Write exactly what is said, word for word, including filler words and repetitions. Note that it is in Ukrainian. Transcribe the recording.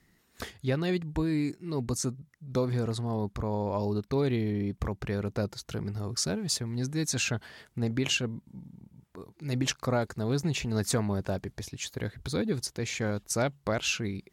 Я навіть би, ну, бо це довгі розмови про аудиторію і про пріоритети стрімінгових сервісів. Мені здається, що найбільше, найбільш коректне визначення на цьому етапі після чотирьох епізодів – це те, що це перший